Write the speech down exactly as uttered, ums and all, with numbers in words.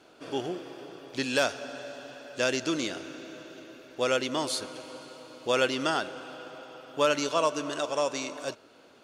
حبه لله لا لدنيا ولا لمنصب ولا لمال ولا لغرض من أغراض الدنيا.